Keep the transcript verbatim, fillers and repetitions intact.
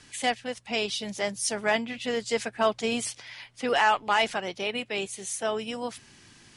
accept with patience and surrender to the difficulties throughout life on a daily basis, so you will